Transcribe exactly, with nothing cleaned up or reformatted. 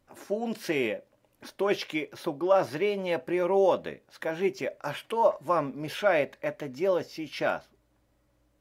функции с точки, с угла зрения природы. Скажите, а что вам мешает это делать сейчас?